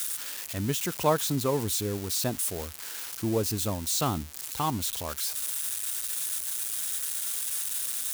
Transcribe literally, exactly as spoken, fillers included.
And Mister Clarkson's overseer was sent for, who was his own son, Thomas Clarkson.